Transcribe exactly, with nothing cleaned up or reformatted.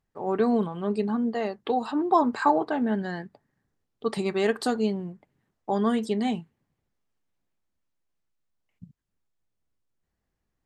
어려운 언어긴 한데 또 한 번 파고들면은 또 되게 매력적인 언어이긴 해.